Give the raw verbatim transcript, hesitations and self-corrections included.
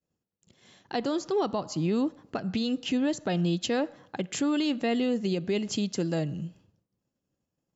I don't know about you, but being curious by nature, I truly value the ability to learn.